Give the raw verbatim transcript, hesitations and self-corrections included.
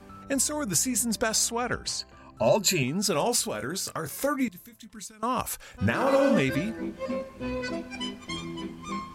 And so are the season's best sweaters. All jeans and all sweaters are thirty to fifty percent off, now at Old Navy.